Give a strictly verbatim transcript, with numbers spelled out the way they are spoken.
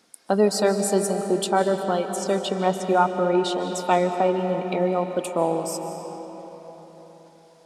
Other services include charter flights, search and rescue operations, firefighting, and aerial patrols.